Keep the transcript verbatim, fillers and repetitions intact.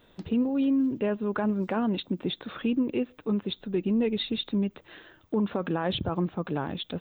Ein Pinguin, der so ganz und gar nicht mit sich zufrieden ist und sich zu Beginn der Geschichte mit Unvergleichbarem vergleicht. Das